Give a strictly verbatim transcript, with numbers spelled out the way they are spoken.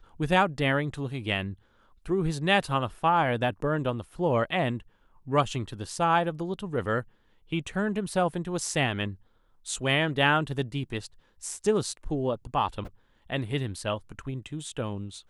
without daring to look again, threw his net on a fire that burned on the floor, and, rushing to the side of the little river, he turned himself into a salmon, swam down to the deepest, stillest pool at the bottom, and hid himself between two stones.